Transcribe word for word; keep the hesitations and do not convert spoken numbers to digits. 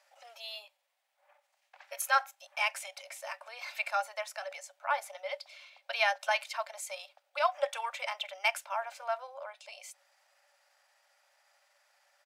the... It's not the exit exactly, because there's gonna be a surprise in a minute. But yeah, like, how can I say? We open the door to enter the next part of the level, or at least...